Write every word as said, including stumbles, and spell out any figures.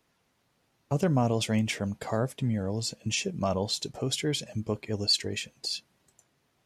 Other models range from carved murals and ship models to posters and book illustrations.